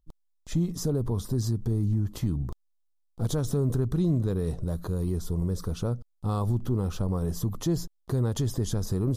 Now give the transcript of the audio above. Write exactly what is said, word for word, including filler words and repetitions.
și să le posteze pe YouTube. Această întreprindere, dacă e să o numesc așa, a avut un așa mare succes că în aceste șase luni